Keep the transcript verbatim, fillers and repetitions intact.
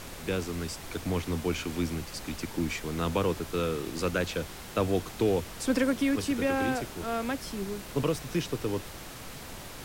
обязанность как можно больше вызнать из критикующего. Наоборот, это задача того, кто... Смотри, какие у тебя э, мотивы. Ну, просто ты что-то вот